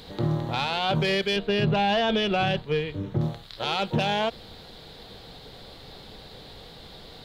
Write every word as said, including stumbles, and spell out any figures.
My baby says I am a lightweight. I'm tired.